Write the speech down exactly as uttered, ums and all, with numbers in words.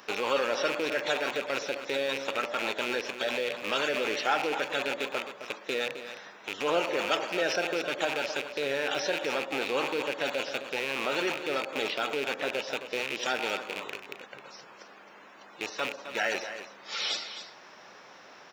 ज़ोहर और असर को इकट्ठा करके पढ़ सकते हैं सफ़र पर निकलने से पहले, मगरिब और इशा को इकट्ठा करके पढ़ सकते हैं, ज़ोहर के वक्त में असर को इकट्ठा कर सकते हैं, असर के वक्त में ज़ोहर को इकट्ठा कर सकते हैं, मगरिब के वक्त में इशा को इकट्ठा कर सकते हैं, इशा के वक्त में मगरिब को इकट्ठा कर सकते हैं। ये सब जायज़ है।